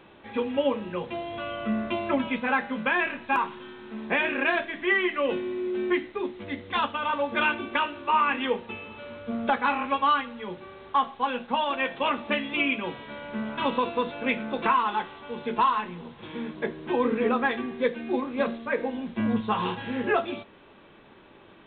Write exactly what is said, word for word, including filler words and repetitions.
Un mondo, non ci sarà più Berta e Re Pipino, e tutti casaranno gran calvario, da Carlo Magno a Falcone e Borsellino, lo sottoscritto Calax, tu sipario, e corri la mente e furia assai confusa, la vista